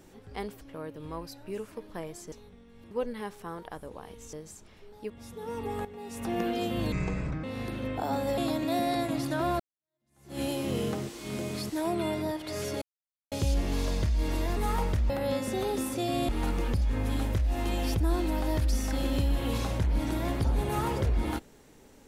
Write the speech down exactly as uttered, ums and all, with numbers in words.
and explore the most beautiful places you wouldn't have found otherwise. You